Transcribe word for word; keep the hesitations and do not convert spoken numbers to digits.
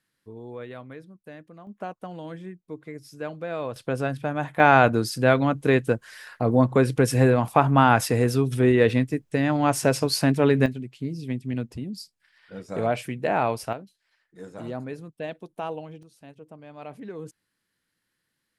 Boa, e ao mesmo tempo não tá tão longe, porque se der um B O, se precisar ir no supermercado, se der alguma treta, alguma coisa precisa resolver uma farmácia, resolver, a gente tem um acesso ao centro ali dentro de quinze, vinte minutinhos, eu Exato, acho ideal, sabe? E ao exato. mesmo tempo tá longe do centro também é maravilhoso.